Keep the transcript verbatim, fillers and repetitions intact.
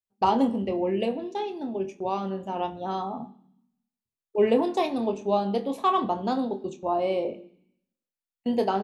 나는 근데 원래 혼자 있는 걸 좋아하는 사람이야. 원래 혼자 있는 걸 좋아하는데 또 사람 만나는 것도 좋아해. 근데 나는